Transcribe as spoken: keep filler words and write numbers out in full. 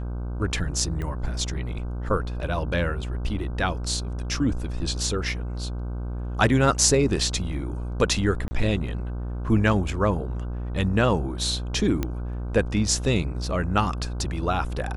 returned Signor Pastrini, hurt at Albert's repeated doubts of the truth of his assertions. "I do not say this to you, but to your companion, who knows Rome, and knows, too, that these things are not to be laughed at.